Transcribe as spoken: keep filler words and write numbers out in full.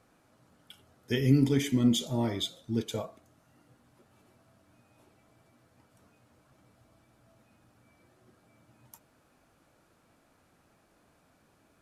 The Englishman's eyes lit up.